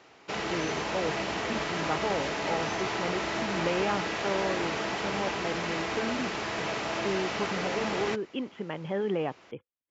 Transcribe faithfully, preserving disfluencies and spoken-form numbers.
øh, over bilen var hård, og hvis man ikke kunne lære, så, øh, så måtte man øh, følge øh, på den hårde måde, indtil man havde lært det.